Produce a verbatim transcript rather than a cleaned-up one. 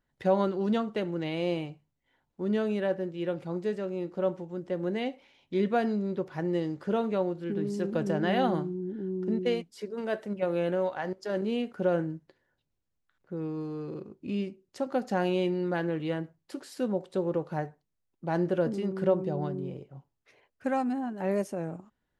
병원 운영 때문에 운영이라든지 이런 경제적인 그런 부분 때문에 일반인도 받는 그런 경우들도 있을 음, 거잖아요. 근데 음, 지금 같은 경우에는 완전히 그런 그 이 청각 장애인만을 위한 특수 목적으로 가, 음, 만들어진 그런 음. 병원이에요. 그러면 알겠어요.